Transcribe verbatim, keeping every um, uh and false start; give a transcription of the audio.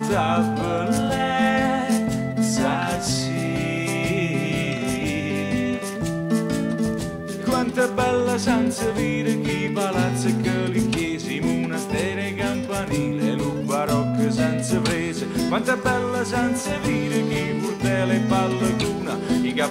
Tak boleh saci. Quanta bella senza vita chi palazzo che li chiesi, monastero e campanile, lo barocco senza prese. Quanta bella senza vita chi porta le palle cuna, i